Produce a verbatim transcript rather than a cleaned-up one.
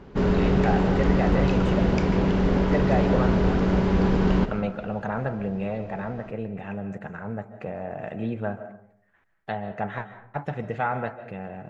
ترجع ترجع تاني ترجع ايوه. لما يك- لما كان عندك بلينجهام، كان عندك ايرلينج هالاند، كان عندك آه، ليفا، آه، كان ح- حتى في الدفاع عندك آه،